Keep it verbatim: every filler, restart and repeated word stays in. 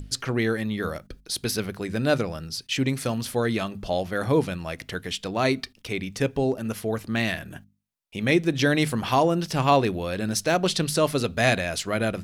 his career in Europe, specifically the Netherlands, shooting films for a young Paul Verhoeven like Turkish Delight, Katie Tipple, and The Fourth Man. He made the journey from Holland to Hollywood and established himself as a badass right out of